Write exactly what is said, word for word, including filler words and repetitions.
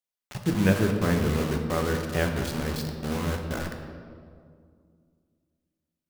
I could never find another Father Camper's nice to go on that back.